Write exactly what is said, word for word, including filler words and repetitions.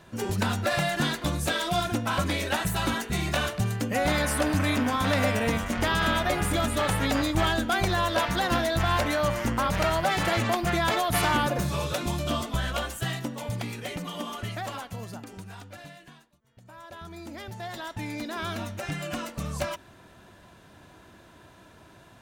Una pena con sabor pa' mi raza latina. Es un ritmo alegre, cadencioso, sin igual. Baila la plena del barrio, aprovecha y ponte a gozar. Todo el mundo muévanse con mi ritmo boricua. Es la cosa. Una pena para mi gente latina.